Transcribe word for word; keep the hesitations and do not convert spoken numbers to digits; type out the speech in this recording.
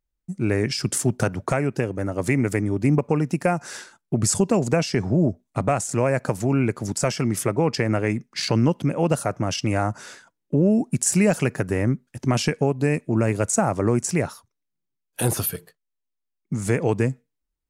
לשותפות הדוקה יותר בין ערבים לבין יהודים בפוליטיקה, ובזכות העובדה שהוא, עבאס, לא היה כבול לקבוצה של מפלגות שהן הרי שונות מאוד אחת מהשנייה, הוא הצליח לקדם את מה שעוד אולי רצה, אבל לא הצליח. אין ספק. ועוד?